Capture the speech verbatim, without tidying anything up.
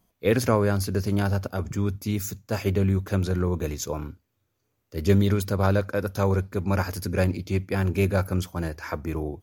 ኤርትራውያን ስደተኛታት ኣብ ጅቡቲ ፍታሕ ይደልዩ ከም ዘለዎ ገሊጾም ተጀሚሩ ዝተባሃለ ቀጥታዊ ርክብ መራሕቲ ትግራይን ኢትዮጵያን ጌጋ ከም ዝኾነ ተሓቢሩ